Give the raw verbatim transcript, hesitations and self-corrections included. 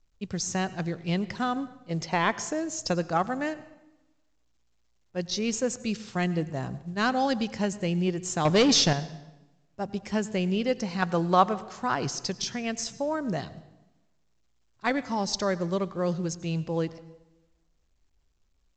fifty percent of your income in taxes to the government. But Jesus befriended them, not only because they needed salvation, but because they needed to have the love of Christ to transform them. I recall a story of a little girl who was being bullied